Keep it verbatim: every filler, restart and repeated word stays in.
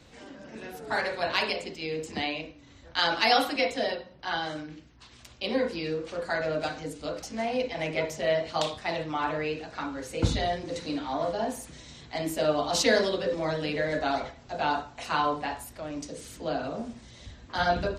This is part of what I get to do tonight. Um, I also get to um, interview Ricardo about his book tonight, and I get to help kind of moderate a conversation between all of us. And so I'll share a little bit more later about, about how that's going to flow. Um, but